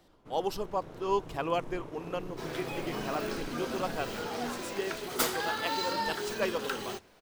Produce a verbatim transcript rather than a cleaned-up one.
অবসরপ্রাপ্ত খেলোয়াড়দের অন্যান্য ক্রিকেট লিগে খেলা থেকে বিরত রাখার বিসিসিআইয়ের সিদ্ধান্তটা একেবারে যাচ্ছিতাই রকমের।